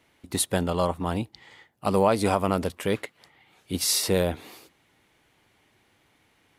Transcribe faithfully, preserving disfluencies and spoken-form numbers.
to spend a lot of money. Otherwise, you have another trick. It's uh,